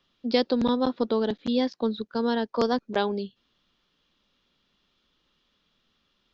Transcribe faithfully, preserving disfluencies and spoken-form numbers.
Ya tomaba fotografías con su cámara Kodak Brownie.